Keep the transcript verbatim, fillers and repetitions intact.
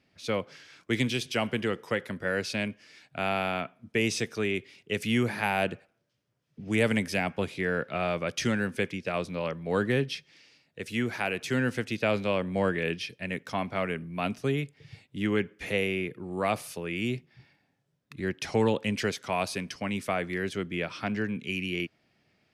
So we can just jump into a quick comparison. Uh, basically, if you had, we have an example here of a two hundred fifty thousand dollars mortgage. If you had a two hundred fifty thousand dollars mortgage and it compounded monthly, you would pay roughly, your total interest cost in twenty-five years would be one hundred eighty-eight